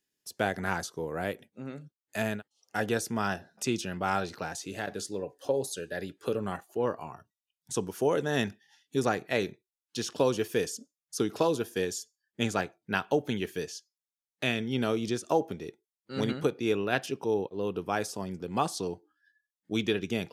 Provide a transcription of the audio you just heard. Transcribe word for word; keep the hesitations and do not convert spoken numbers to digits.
It's back in high school, right? Mm-hmm. And I guess my teacher in biology class, he had this little poster that he put on our forearm. So before then, he was like, hey, just close your fist. So he closed your fist, and he's like, now open your fist. And, you know, you just opened it. Mm-hmm. When he put the electrical little device on the muscle, we did it again.